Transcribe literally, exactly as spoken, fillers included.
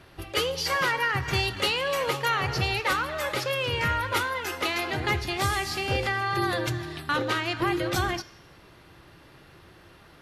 আমায় ভালোবাসে।